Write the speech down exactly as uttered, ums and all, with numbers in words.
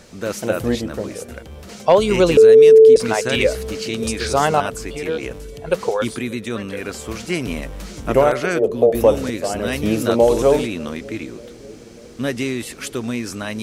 Достаточно быстро. Эти заметки писались в течение шестнадцати лет, и приведенные рассуждения отражают глубину моих знаний на тот или иной период. Надеюсь, что мои знания